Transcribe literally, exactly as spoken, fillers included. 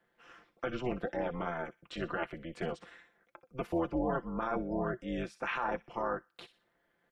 I just wanted to add my geographic details. The fourth ward, my ward, is the Hyde Park